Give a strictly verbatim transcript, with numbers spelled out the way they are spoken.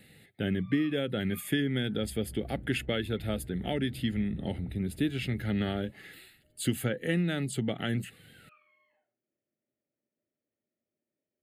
deine Bilder, deine Filme, das, was du abgespeichert hast im auditiven, auch im kinästhetischen Kanal, zu verändern, zu beeinflussen.